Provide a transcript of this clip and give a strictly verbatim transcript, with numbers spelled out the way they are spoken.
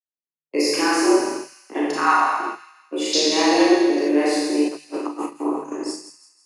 this castle and tower, which together with the rest of the